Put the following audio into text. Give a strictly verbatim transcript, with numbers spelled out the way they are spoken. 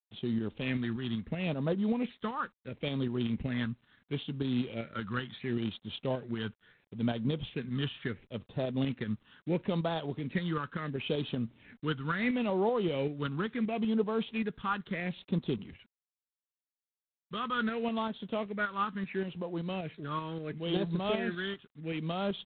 to your family reading plan, or maybe you want to start a family reading plan, this would be a, a great series to start with, The Magnificent Mischief of Tad Lincoln. We'll come back. We'll continue our conversation with Raymond Arroyo when Rick and Bubba University, the podcast, continues. Bubba, no one likes to talk about life insurance, but we must. No, it's we necessary, must, Rick. We must